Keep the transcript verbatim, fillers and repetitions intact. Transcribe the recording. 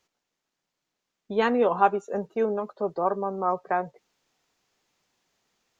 Janjo havis en tiu nokto dormon maltrankvilan.